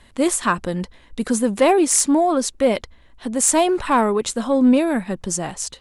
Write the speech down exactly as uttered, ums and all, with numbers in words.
This happened because the very smallest bit had the same power which the whole mirror had possessed.